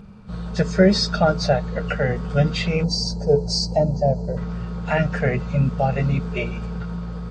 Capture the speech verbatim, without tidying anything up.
The first contact occurred when James Cook's "Endeavour" anchored in Botany Bay.